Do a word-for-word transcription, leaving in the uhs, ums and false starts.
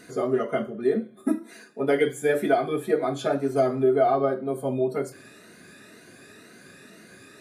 Das haben wir auch kein Problem. Und da gibt es sehr viele andere Firmen anscheinend, die sagen, nö, wir arbeiten nur von montags